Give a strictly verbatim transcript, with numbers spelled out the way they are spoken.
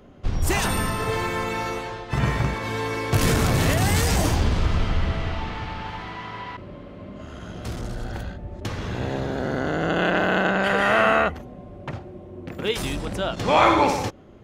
Hey dude, what's up? I will